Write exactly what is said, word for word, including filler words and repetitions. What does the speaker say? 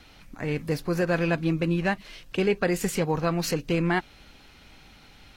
eh, después de darle la bienvenida, ¿qué le parece si abordamos el tema